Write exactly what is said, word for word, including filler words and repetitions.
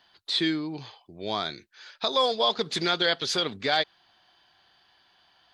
two, one. Hello and welcome to another episode of Guy